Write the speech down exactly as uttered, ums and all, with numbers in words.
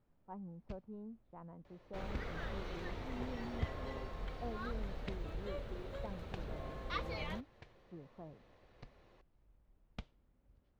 欢迎收听迦南之声，二月十五日上次的人智慧。